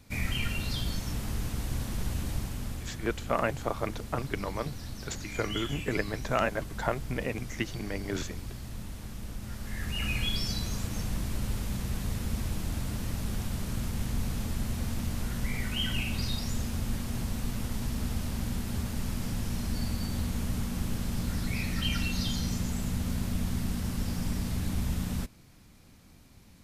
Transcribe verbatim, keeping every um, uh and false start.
Es wird vereinfachend angenommen, dass die Vermögen Elemente einer bekannten endlichen Menge sind.